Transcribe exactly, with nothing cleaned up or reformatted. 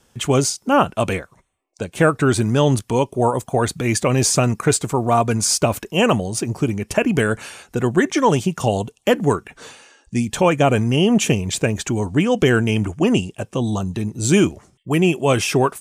which was not a bear. The characters in Milne's book were, of course, based on his son Christopher Robin's stuffed animals, including a teddy bear that originally he called Edward. The toy got a name change thanks to a real bear named Winnie at the London Zoo. Winnie was short